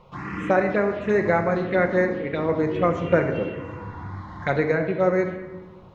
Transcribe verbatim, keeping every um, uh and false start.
শাড়িটা হচ্ছে গামারি কাঠের, এটা হবে ছশো টাকার ভিতরে। কাঠের গ্যারান্টি পাবেন,